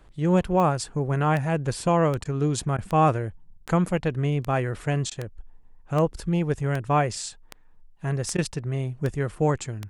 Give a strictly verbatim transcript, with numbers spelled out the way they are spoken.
You it was who, when I had the sorrow to lose my father, comforted me by your friendship, helped me with your advice, and assisted me with your fortune.